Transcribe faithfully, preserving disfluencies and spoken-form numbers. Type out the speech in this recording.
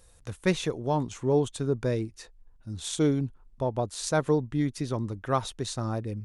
The fish at once rose to the bait, and soon Bob had several beauties on the grass beside him.